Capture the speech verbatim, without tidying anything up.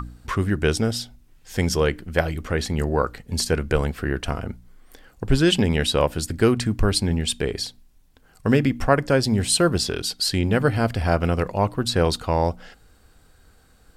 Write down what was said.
prove your business, things like value pricing your work instead of billing for your time, or positioning yourself as the go-to person in your space, or maybe productizing your services so you never have to have another awkward sales call,